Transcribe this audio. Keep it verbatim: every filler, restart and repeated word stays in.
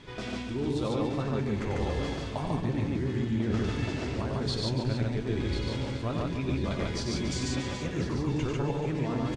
Dual zone climate control. All emitting rearview mirror. Wireless phone connectivities. Run heated by seats. Intercooled turbo inline.